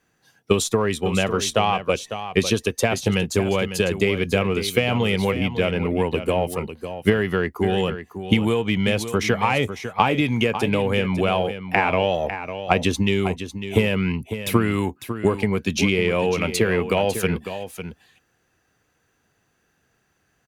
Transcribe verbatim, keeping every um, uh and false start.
those stories will, those never, stories stop, will never but stop. But it's just a testament, just a testament to what uh, David done with his family and what he'd done in the world of golf. And very, very cool. Very, very cool. And he will be missed for sure. I I didn't get to know him well at all. I just knew him through working with the G A O and Ontario Golf and